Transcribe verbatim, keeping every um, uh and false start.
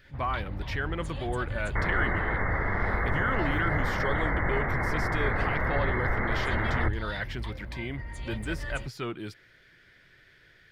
Byam, the chairman of the board at Terryberry. If you're a leader who's struggling to build consistent, high-quality recognition into your interactions with your team, then this episode is